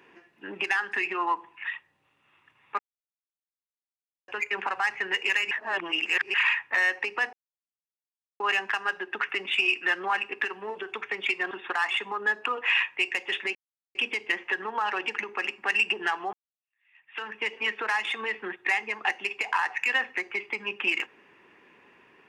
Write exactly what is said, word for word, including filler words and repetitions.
gyventojų tokia informacija yra reikalinga. Taip pat buvo renkama du tūkstančiai vienuoliktų surašymo metu, tai kad išlaikyti testinumą, rodiklių palyginamumą su ankstesniais surašymais, nusprendėm atlikti atskirą statistinį tyrimą.